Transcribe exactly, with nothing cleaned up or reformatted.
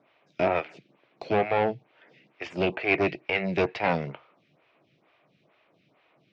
uh, Cuomo is located in the town.